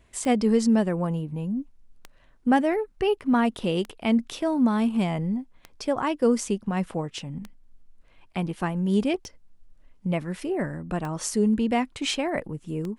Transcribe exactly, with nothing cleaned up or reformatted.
said to his mother one evening, "Mother, bake my cake and kill my hen till I go seek my fortune. And if I meet it, never fear, but I'll soon be back to share it with you."